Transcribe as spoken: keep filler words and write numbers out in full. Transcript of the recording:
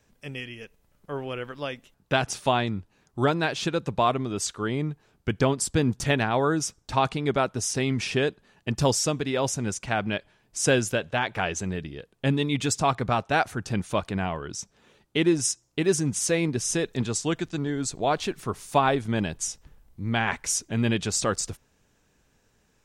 an idiot or whatever. Like, that's fine. Run that shit at the bottom of the screen, but don't spend ten hours talking about the same shit until somebody else in his cabinet says that that guy's an idiot. And then you just talk about that for ten fucking hours. It is it is insane to sit and just look at the news, watch it for five minutes max, and then it just starts to...